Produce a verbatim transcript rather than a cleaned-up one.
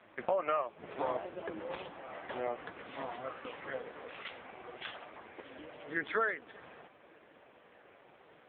Oh no. No. You're trained.